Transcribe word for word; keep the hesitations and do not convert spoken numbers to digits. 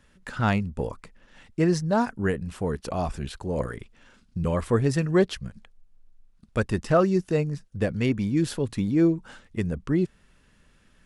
kind book. It is not written for its author's glory, nor for his enrichment, but to tell you things that may be useful to you in the brief